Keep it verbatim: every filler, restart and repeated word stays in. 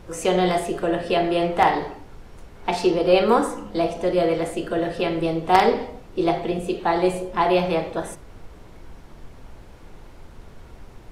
Introducción a la psicología ambiental. Allí veremos la historia de la psicología ambiental y las principales áreas de actuación.